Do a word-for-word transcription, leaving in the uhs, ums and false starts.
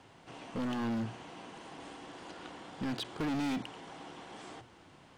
But um, yeah, it's pretty neat.